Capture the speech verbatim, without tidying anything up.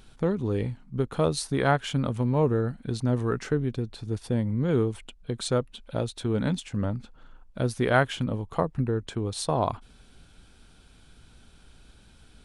Thirdly, because the action of a motor is never attributed to the thing moved, except as to an instrument, as the action of a carpenter to a saw.